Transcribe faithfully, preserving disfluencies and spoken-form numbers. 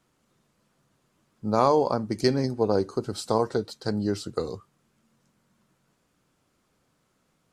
Now I'm beginning what I could have started ten years ago.